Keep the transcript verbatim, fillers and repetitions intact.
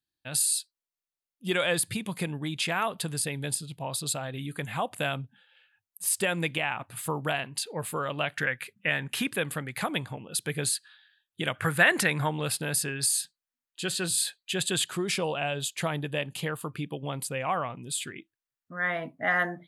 you know, as people can reach out to the Saint Vincent de Paul Society, you can help them stem the gap for rent or for electric and keep them from becoming homeless, because, you know, preventing homelessness is just as just as crucial as trying to then care for people once they are on the street. Right. And